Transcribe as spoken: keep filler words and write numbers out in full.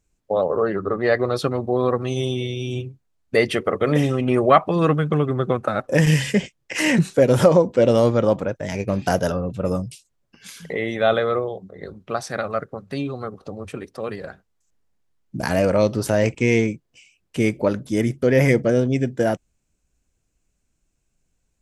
Bueno, bro, yo creo que ya con eso me puedo dormir. De hecho, creo que ni, ni guapo dormir con lo que me contaste. Perdón, perdón, perdón, pero tenía que contártelo, bro, perdón. Y dale, bro, eh, un placer hablar contigo, me gustó mucho la historia. Dale, bro, tú sabes que, que cualquier historia que pase a mí te, te da